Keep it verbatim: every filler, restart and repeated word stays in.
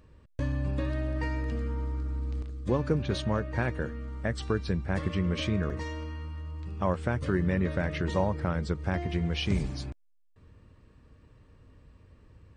Welcome to Smart Packer, experts in packaging machinery. Our factory manufactures all kinds of packaging machines.